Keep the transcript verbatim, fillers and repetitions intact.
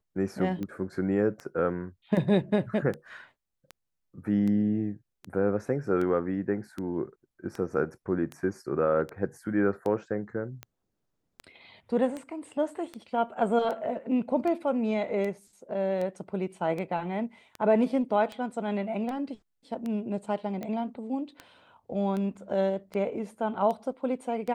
nicht so Ja. gut funktioniert. Ähm, wie, wa- was denkst du darüber? Wie denkst du, ist das als Polizist oder hättest du dir das vorstellen können? Du, das ist ganz lustig. Ich glaube, also äh, ein Kumpel von mir ist äh, zur Polizei gegangen, aber nicht in Deutschland, sondern in England. Ich, ich habe eine Zeit lang in England gewohnt und äh, der ist dann auch zur Polizei gegangen.